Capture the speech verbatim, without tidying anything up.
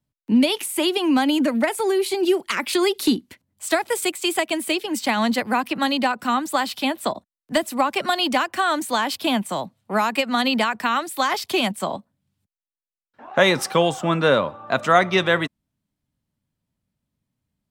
Make saving money the resolution you actually keep. Start the sixty-second savings challenge at rocketmoney.com slash cancel. That's rocketmoney.com slash cancel. rocketmoney.com slash cancel. Hey, it's Cole Swindell. After I give everything